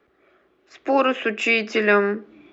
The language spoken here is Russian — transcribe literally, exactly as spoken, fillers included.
споры с учителем